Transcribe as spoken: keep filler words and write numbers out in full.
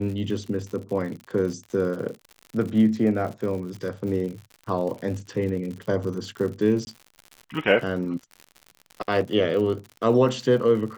you just missed the point, because the the beauty in that film is definitely how entertaining and clever the script is. Okay. And I yeah, it was. I watched it over